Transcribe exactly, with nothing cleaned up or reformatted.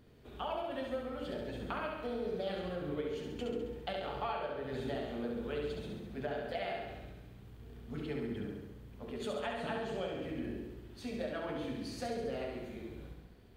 All of it is revolution. Our thing is national liberation too. At the heart of it is national liberation. Without that, what can we do? Okay, so I, I just wanted you to see that. I want you to say that if you